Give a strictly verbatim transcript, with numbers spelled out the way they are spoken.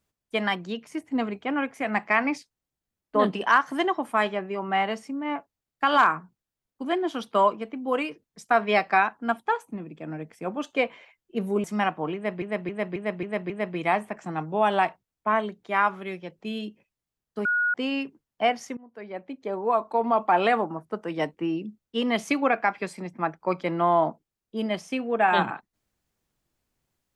και να αγγίξεις την νευρική ανορεξία. Να κάνεις το ναι. ότι αχ, δεν έχω φάει για δύο μέρες, είμαι καλά. Που δεν είναι σωστό, γιατί μπορεί σταδιακά να φτάσει στην νευρική ανορεξία. Όπως και η βούλη σήμερα πολύ, δεν πει, δεν πει, δεν πει, δεν πει, δεν πει, δεν πειράζει, θα ξαναμπω, αλλά πάλι και αύριο, γιατί το γιατί, έρση μου το γιατί και εγώ ακόμα παλεύω με αυτό το γιατί. Είναι σίγουρα κάποιο συναισθηματικό κενό, είναι σίγουρα... Mm.